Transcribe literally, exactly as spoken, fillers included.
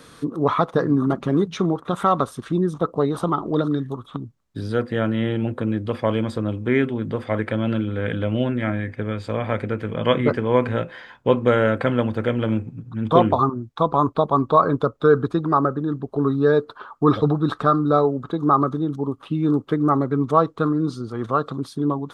وحتى ان ما كانتش مرتفعه، بس في نسبه كويسه معقوله من البروتين. بالذات يعني إيه، ممكن يتضاف عليه مثلا البيض، ويتضاف عليه كمان ال- الليمون، يعني تبقى صراحة كده تبقى رأيي تبقى وجهة وجبة كاملة متكاملة من من كله. طبعا طبعا طبعا طبعا انت بت- بتجمع ما بين البقوليات والحبوب الكامله، وبتجمع ما بين البروتين، وبتجمع ما بين فيتامينز زي فيتامين سي موجود